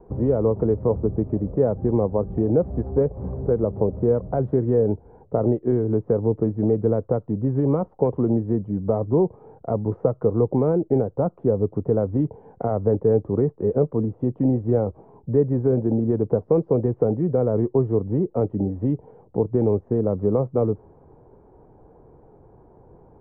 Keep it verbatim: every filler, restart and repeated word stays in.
Alors que les forces de sécurité affirment avoir tué neuf suspects près de la frontière algérienne. Parmi eux, le cerveau présumé de l'attaque du dix-huit mars contre le musée du Bardo, Abou Sakr Lokman, une attaque qui avait coûté la vie à vingt et un touristes et un policier tunisien. Des dizaines de milliers de personnes sont descendues dans la rue aujourd'hui en Tunisie pour dénoncer la violence dans le